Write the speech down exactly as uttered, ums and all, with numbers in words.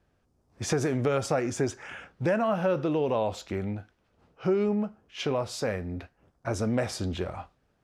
He says it in verse eight, he says, "Then I heard the Lord asking, whom shall I send as a messenger